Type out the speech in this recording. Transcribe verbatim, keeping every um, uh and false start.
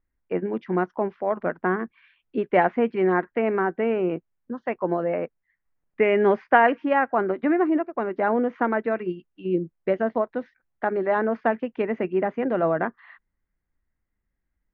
es mucho más confort, ¿verdad? Y te hace llenarte más de, no sé, como de, de nostalgia cuando, yo me imagino que cuando ya uno está mayor y, y ve esas fotos, también le da nostalgia y quiere seguir haciéndolo, ¿verdad?